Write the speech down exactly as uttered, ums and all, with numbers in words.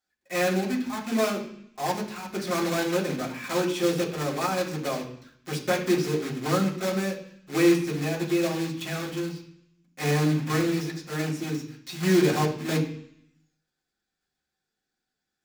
And we'll be talking about all the topics around aligned living, about how it shows up in our lives, about perspectives that we've learned from it, ways to navigate all these challenges, and bring these experiences to you to help make